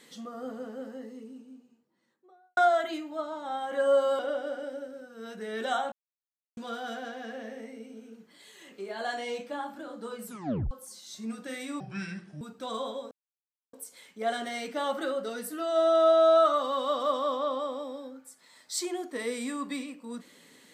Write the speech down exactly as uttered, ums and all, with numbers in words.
Măi, mărioară de la măi, ia la nei ca vreo doi zloți și nu te iubi cu toți. Ia la nei ca vreo doi zloți și nu te iubi cu